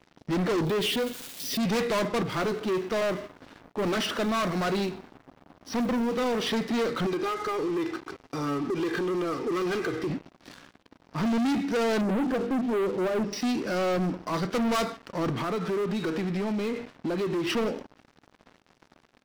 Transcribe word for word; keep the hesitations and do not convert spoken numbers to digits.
जिनका उद्देश्य सीधे तौर पर भारत की एकता को नष्ट करना और हमारी संप्रभुता और क्षेत्रीय अखंडता का उल्लेख उल्लेखन उल्लंघन करती है। हम उम्मीद नहीं करते कि ओआईसी आतंकवाद और भारत विरोधी गतिविधियों में लगे देशों